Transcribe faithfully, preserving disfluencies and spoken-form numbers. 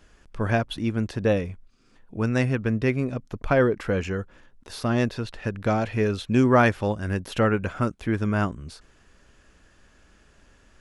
perhaps even today. When they had been digging up the pirate treasure, the scientist had got his new rifle and had started to hunt through the mountains.